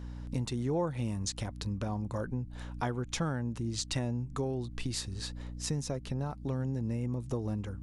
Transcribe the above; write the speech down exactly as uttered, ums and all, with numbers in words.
Into your hands, Captain Baumgarten, I return these ten gold pieces, since I cannot learn the name of the lender.